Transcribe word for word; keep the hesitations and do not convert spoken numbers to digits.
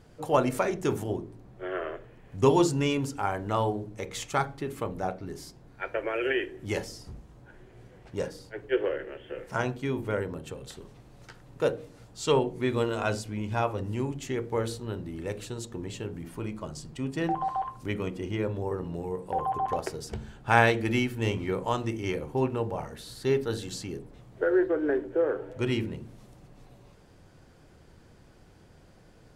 qualified to vote, uh-huh. those names are now extracted from that list. Automatically? Yes. Yes. Thank you very much, sir. Thank you very much also. Good. So we're going to, as we have a new chairperson and the Elections Commission be fully constituted, we're going to hear more and more of the process. Hi, good evening. You're on the air. Hold no bars. Say it as you see it. Very good night, sir. Good evening.